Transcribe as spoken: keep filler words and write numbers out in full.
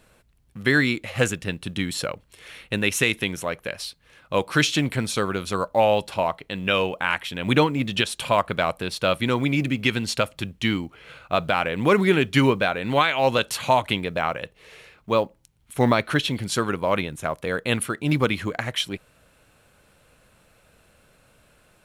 very hesitant to do so. And they say things like this. Oh, Christian conservatives are all talk and no action. And we don't need to just talk about this stuff. You know, we need to be given stuff to do about it. And what are we going to do about it? And why all the talking about it? Well, for my Christian conservative audience out there, and for anybody who actually